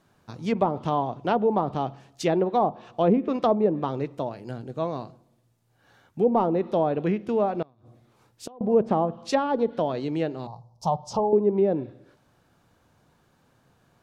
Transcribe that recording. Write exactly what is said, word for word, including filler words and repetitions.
ยี่บางทอนะบัวบางทอเจียนแล้วก็อ๋อฮิตุนตอเมียนบางในต่อยนะนึกก็อ๋อบัวบางในต่อยเดี๋ยวไปฮิตัวเนาะสองบัวชาวจ้าในต่อยยี่เมียนอ๋อชาวโชยี่เมียน